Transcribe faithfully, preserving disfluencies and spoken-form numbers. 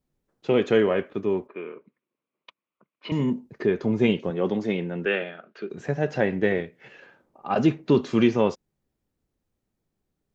저희 저희 와이프도 그 친 그 동생이 있거든요. 여동생이 있는데 두 세 살 차이인데 아직도 둘 이서